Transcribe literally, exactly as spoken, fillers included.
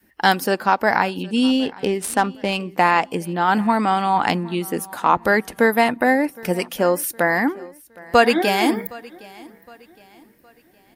Um, so the copper I U D is something that is non-hormonal and uses copper to prevent birth because it kills sperm. But again,